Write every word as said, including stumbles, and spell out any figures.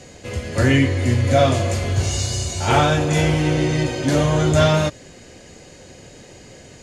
Breaking down, I need your love.